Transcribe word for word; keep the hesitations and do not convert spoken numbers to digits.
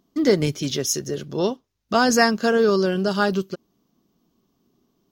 de neticesidir bu. Bazen karayollarında haydutlar